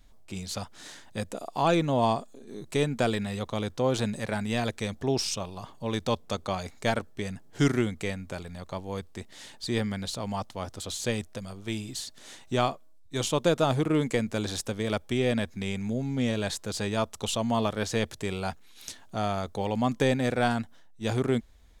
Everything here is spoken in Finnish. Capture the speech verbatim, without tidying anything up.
kiinsa. Että ainoa kentällinen, joka oli toisen erän jälkeen plussalla, oli totta kai Kärppien Hyryn kentällinen, joka voitti siihen mennessä omat vaihtonsa seitsemän viisi. Ja jos otetaan Hyryn kentällisestä vielä pienet, niin mun mielestä se jatko samalla reseptillä ää, kolmanteen erään, ja Hyryn